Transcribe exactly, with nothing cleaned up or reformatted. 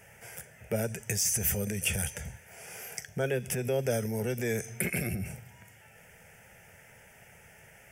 بعد استفاده کرد. من ابتدا در مورد